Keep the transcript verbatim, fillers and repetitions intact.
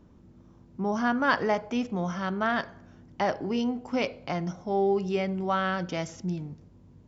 Mohamed Latiff Mohamed Edwin Koek and Ho Yen Wah Jesmine